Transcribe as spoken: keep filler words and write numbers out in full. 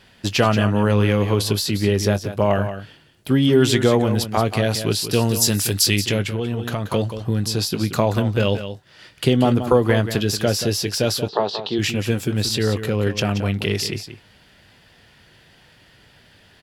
This is John Amarillo, host of C B A's At the Bar. Three years ago, when this podcast was still in its infancy, Judge William Kunkel, who insisted we call him Bill, came on the program to discuss his successful prosecution of infamous serial killer John Wayne Gacy.